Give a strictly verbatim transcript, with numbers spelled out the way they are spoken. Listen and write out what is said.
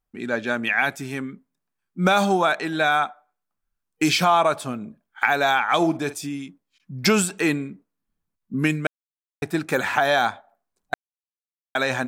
إلى جامعاتهم ما هو إلا إشارة على عودة جزء من تلك الحياة عليها